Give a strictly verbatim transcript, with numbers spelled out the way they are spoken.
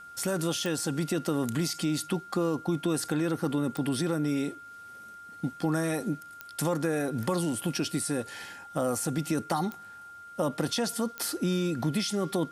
Следваше събитията в Близкия изток, които ескалираха до неподозирани, поне твърде бързо случващи се събития там. Предшестват и годишнината от